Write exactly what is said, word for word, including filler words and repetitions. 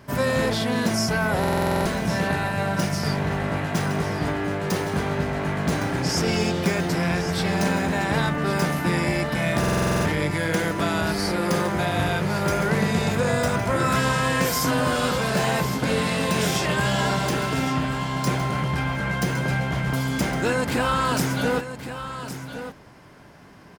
The cost, the cost.